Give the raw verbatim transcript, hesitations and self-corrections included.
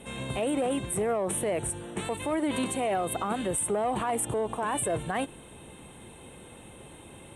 eight eight zero six for further details on the SLO High School class of nineteen